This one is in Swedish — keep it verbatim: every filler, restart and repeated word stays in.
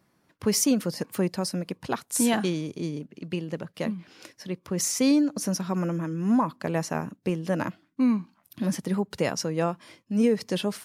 poesin får, får ju ta så mycket plats yeah. i, i, i bilderböcker. Mm. Så det är poesin och sen så har man de här makalösa bilderna. Mm. Man sätter ihop det. Alltså jag njuter så